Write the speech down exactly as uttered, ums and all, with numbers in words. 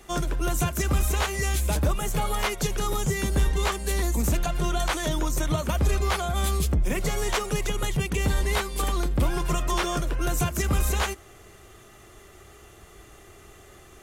Lăsați-mă să ies. Dacă mai stau aici că mă zi nebunesc. Cum se capturează un ser luați la tribunal. Regele junglei cel mai șmecher animal. Domnul procuror, lăsați-mă să